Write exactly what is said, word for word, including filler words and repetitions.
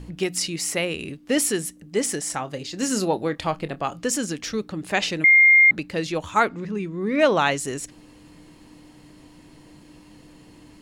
gets you saved. This is this is salvation. This is what we're talking about. This is a true confession, because your heart really realizes